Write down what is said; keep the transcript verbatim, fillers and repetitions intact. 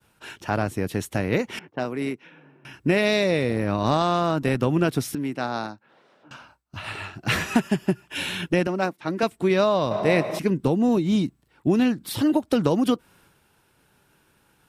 잘하세요. 제 스타일. 자, 우리 네, 아, 네, 너무나 좋습니다. 네, 너무나 반갑고요. 네, 지금 너무 이 오늘 선곡들 너무 좋.